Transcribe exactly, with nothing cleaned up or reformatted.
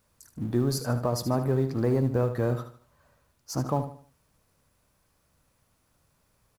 douze impasse Marguerite Leyenberger, cinquante